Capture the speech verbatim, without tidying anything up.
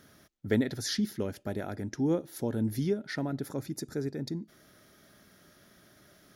Wenn etwas schiefläuft bei der Agentur, fordern wir, charmante Frau Vizepräsidentin,